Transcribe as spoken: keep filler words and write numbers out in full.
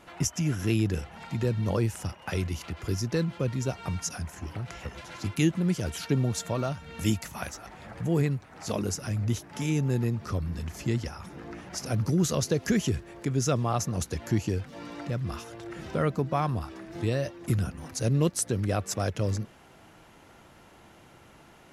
ist die Rede, die der neu vereidigte Präsident bei dieser Amtseinführung hält. Sie gilt nämlich als stimmungsvoller Wegweiser. Wohin soll es eigentlich gehen in den kommenden vier Jahren? Ist ein Gruß aus der Küche, gewissermaßen aus der Küche der Macht. Barack Obama, wir erinnern uns, er nutzte im Jahr zweitausend